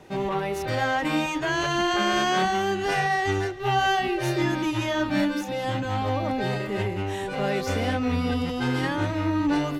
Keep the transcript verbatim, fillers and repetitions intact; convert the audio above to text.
Mais claridade vai-se o dia, vence a noite, vai-se a minha